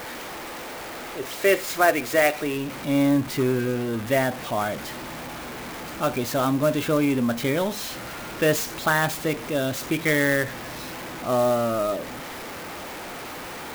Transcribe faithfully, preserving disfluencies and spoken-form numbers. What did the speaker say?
It fits right exactly into that part. Okay, so I'm going to show you the materials. This plastic uh, speaker uh,